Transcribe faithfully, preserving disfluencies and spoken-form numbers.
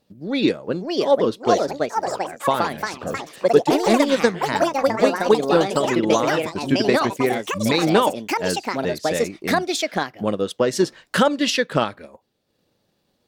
Rio and Rio, all those places, all those places, all those places. Fine, fine, fine, fine. But, but do any of them have? Wait, wait, wait, wait, don't tell me live. The Studebaker Theater may know, as they say, come to Chicago. One of those places. Come to Chicago.